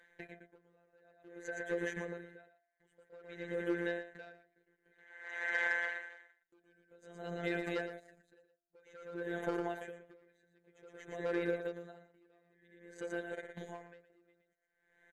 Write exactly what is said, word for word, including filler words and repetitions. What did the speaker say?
gibi konularda yaptığı ses çalışmalarıyla Mustafa Bil'in ödülüne ödülü kazanan bir diğer isimse başarılı enformasyon bölgesindeki çalışmalarıyla tanınan İranlı bilim insanı Muhammed